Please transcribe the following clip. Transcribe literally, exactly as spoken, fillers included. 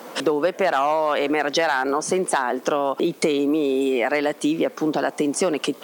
dove però emergeranno senz'altro i temi relativi appunto all'attenzione che